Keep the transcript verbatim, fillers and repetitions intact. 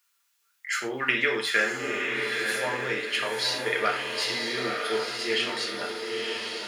除李右全方位朝西北外，其余五座皆朝西南。